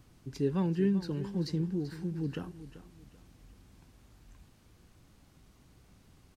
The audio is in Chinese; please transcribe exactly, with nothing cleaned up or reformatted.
解放军总后勤部副部长。